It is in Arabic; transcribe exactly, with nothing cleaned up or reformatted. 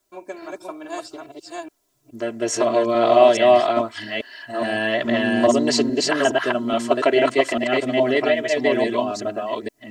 ممكن ما نخمنهاش يعني عشان بس هو اه يعني اه ما اظنش ان احد لما فكر يعني فيها كان يعرف ان هو ولاده يعني بس هو ولاده